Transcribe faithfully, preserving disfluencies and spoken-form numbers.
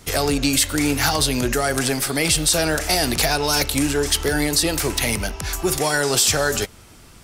L E D screen housing the driver's information center and Cadillac user experience infotainment with wireless charging.